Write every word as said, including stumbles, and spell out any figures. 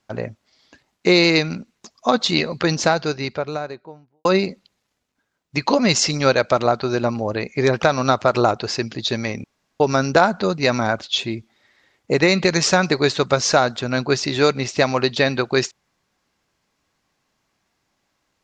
E oggi ho pensato di parlare con voi di come il Signore ha parlato dell'amore. In realtà non ha parlato semplicemente, ha comandato di amarci. Ed è interessante questo passaggio. Noi in questi giorni stiamo leggendo questi